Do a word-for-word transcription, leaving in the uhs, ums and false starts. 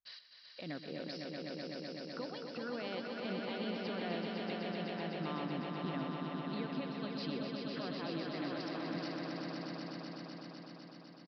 interviews. Going through it in any sort of, I think as mom, you know, your kids look to you for how you're going to respond.